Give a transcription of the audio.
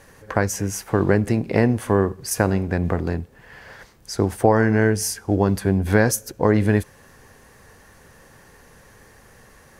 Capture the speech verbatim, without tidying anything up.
prices for renting and for selling than Berlin. So foreigners who want to invest, or even if